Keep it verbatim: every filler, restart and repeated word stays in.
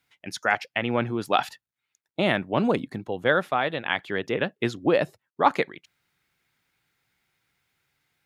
and scratch anyone who is left. And one way you can pull verified and accurate data is with Rocket Reach.